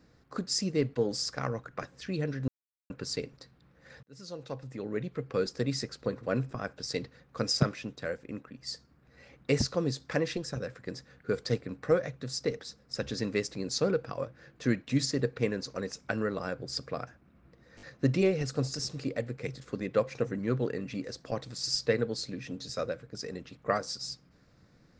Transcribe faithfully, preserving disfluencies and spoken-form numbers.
could see their bills skyrocket by three hundred percent. This is on top of the already proposed thirty-six point one five percent consumption tariff increase. Eskom is punishing South Africans who have taken proactive steps, such as investing in solar power, to reduce their dependence on its unreliable supply. The D A has consistently advocated for the adoption of renewable energy as part of a sustainable solution to South Africa's energy crisis.